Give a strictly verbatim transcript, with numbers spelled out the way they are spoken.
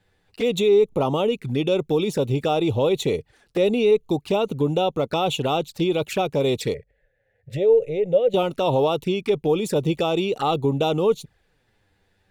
કે જે એક પ્રામાણિક નીડર પોલીસ અધિકારી હોય છે, તેની એક કુખ્યાત ગુંડા પ્રકાશ રાજથી રક્ષા કરે છે, જેઓ એ ન જાણતા હોવાથી કે પોલીસ અધિકારી આ ગુંડાનો જ